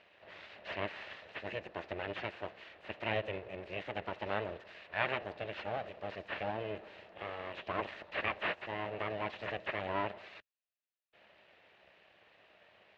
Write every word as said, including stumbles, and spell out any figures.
Chef, quasi Departementschef vertretet im, im gleichen Departement. Und er hat natürlich schon die Position äh, stark vertreten in den letzten drei Jahren.